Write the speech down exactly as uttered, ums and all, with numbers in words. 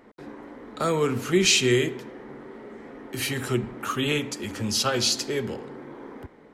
I would appreciate if you could create a concise table.